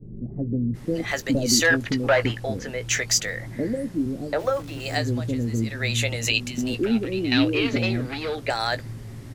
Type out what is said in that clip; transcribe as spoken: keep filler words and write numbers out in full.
has been usurped, has been by, usurped the by the ultimate trickster. And Loki, as, and Loki, as much as this iteration is a Disney property now, is a real god